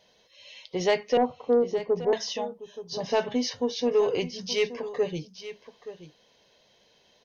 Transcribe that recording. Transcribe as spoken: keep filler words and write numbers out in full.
Les acteurs co de cette version sont Fabrice Roussolo et Didier Pourquerie.